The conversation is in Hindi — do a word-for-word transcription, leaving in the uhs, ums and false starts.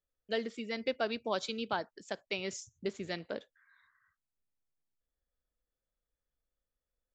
डिसीजन पे कभी पहुंच ही नहीं पा सकते हैं इस डिसीजन पर।